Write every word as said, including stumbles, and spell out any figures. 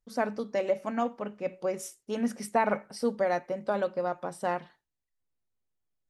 usar tu teléfono porque pues tienes que estar súper atento a lo que va a pasar.